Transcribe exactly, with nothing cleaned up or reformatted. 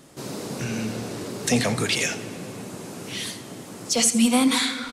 Mm, think I'm good here. Just me then?